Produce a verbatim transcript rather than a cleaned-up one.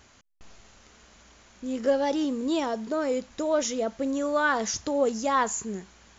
не говори мне одно и тоже я поняла что ясно